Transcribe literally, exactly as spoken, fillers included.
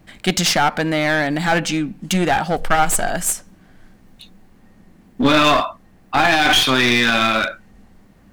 get to shop in there, and how did you do that whole process? Well, I actually uh,